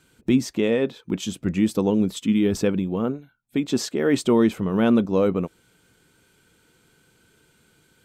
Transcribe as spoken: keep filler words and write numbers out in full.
Be Scared, which is produced along with Studio seventy-one, features scary stories from around the globe and